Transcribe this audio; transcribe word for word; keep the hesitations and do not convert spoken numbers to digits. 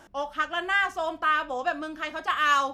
อกหักแล้วหน้าโซมตาโบแบบมึงใครเขาจะเอา